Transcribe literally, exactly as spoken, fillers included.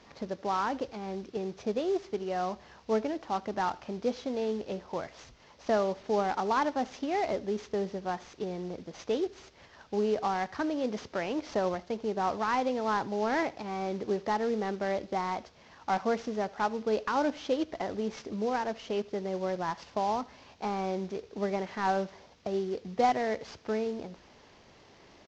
to the blog, and in today's video we're going to talk about conditioning a horse. So for a lot of us here, at least those of us in the States, we are coming into spring, so we're thinking about riding a lot more, and we've got to remember that our horses are probably out of shape, at least more out of shape than they were last fall, and we're going to have a better spring and